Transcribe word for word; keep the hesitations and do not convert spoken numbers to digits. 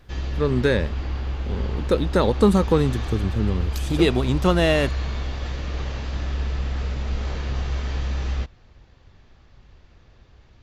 그런데 어, 일단, 일단 어떤 사건인지부터 좀 설명을 해주시죠. 이게 뭐 인터넷